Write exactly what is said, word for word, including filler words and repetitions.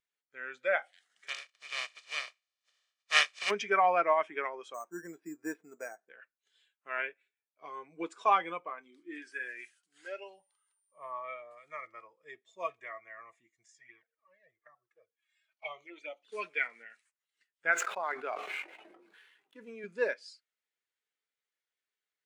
there's that. Once you get all that off, you get all this off. You're going to see this in the back there. All right. Um, what's clogging up on you is a metal, uh, not a metal, a plug down there. I don't know if you can see it. Oh yeah, you probably could. Um, there's that plug down there. That's clogged up, giving you this.